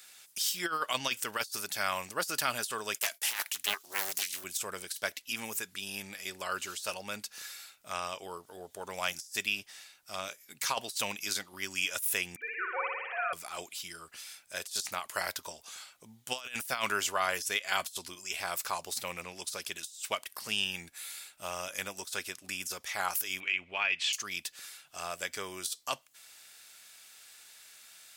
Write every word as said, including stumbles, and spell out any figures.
here, unlike the rest of the town, the rest of the town has sort of like that packed dirt road that you would sort of expect, even with it being a larger settlement uh, or, or borderline city. Uh, cobblestone isn't really a thing out here. It's just not practical. But in Founders Rise, they absolutely have cobblestone, and it looks like it is swept clean, uh, and it looks like it leads a path, a, a wide street uh, that goes up